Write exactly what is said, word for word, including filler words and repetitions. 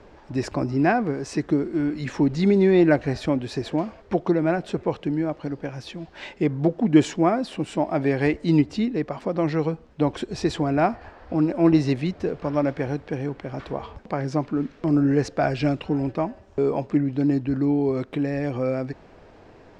des Scandinaves, c'est qu'il euh, faut diminuer l'agression de ces soins pour que le malade se porte mieux après l'opération. Et beaucoup de soins se sont avérés inutiles et parfois dangereux. Donc ces soins-là, on, on les évite pendant la période périopératoire. Par exemple, on ne le laisse pas à jeun trop longtemps. Euh, on peut lui donner de l'eau claire euh, avec